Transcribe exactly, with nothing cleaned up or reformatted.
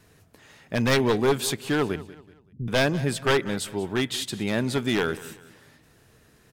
and they will live securely. Then his greatness will reach to the ends of the earth,